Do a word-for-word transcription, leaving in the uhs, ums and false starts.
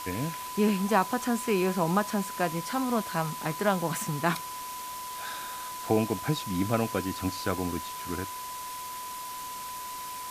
네. 예, 이제 아빠 찬스에 이어서 엄마 찬스까지 참으로 참 알뜰한 것 같습니다. 보험금 팔십이만 원까지 정치 자금으로 지출을 했.